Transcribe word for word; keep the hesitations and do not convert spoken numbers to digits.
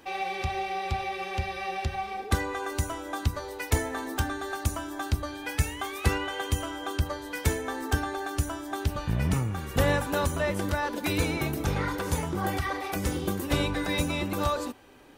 There's no place I'd rather be.